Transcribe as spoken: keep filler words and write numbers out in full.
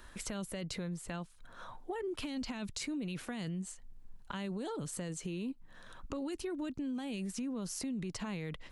Foxtail said to himself, "One can't have too many friends." "I will," says he, "but with your wooden legs you will soon be tired,